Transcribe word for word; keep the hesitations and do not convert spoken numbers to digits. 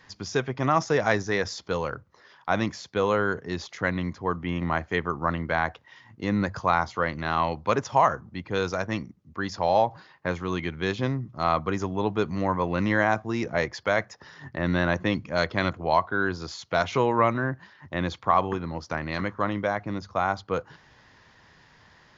specific, and I'll say Isaiah Spiller. I think Spiller is trending toward being my favorite running back in the class right now, but it's hard because I think Breece Hall has really good vision, uh, but he's a little bit more of a linear athlete, I expect. And then I think uh, Kenneth Walker is a special runner and is probably the most dynamic running back in this class. But